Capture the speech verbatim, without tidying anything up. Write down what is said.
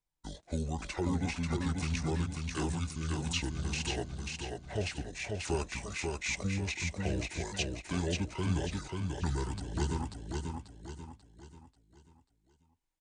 who work tirelessly to keep things running, everything else suddenly stop, stop. Hospitals, factories, schools, and power plants, they all depend on you, no matter the weather, the weather, the weather.